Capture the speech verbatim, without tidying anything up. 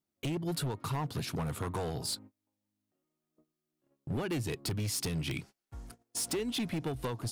able to accomplish one of her goals. What is it to be stingy? Stingy people focus